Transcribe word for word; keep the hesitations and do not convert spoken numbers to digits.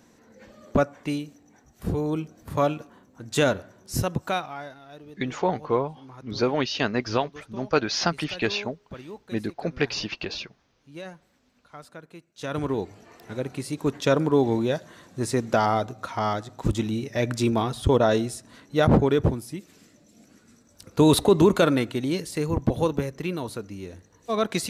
Une fois encore, nous avons ici un exemple non pas de simplification, mais de complexification. अगर किसी को चर्म रोग हो गया जैसे दाद, खाज, खुजली, एक्जिमा, सोराइस या फोड़े फुंसी, तो उसको दूर करने के लिए सेहूर बहुत बेहतरीन औषधि है। अगर किसी